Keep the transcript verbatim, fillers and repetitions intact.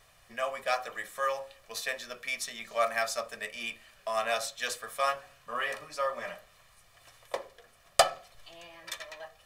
No, we got the referral. We'll send you the pizza. You go out and have something to eat on us just for fun. Maria, who's our winner?